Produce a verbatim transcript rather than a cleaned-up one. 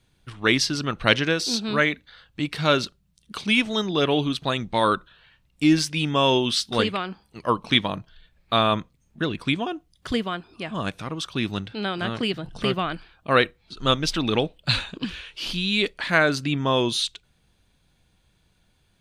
racism and prejudice, mm-hmm. right? Because Cleveland Little, who's playing Bart, is the most like Cleavon. or Cleavon. Um, really, Cleavon? Cleavon, yeah. Oh, I thought it was Cleveland. No, not uh, Cleveland. Cleavon. All right, uh, Mister Little. He has the most